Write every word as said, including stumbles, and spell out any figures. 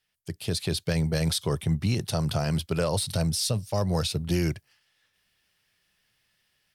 the Kiss Kiss Bang Bang score can be at sometimes, but also times some far more subdued.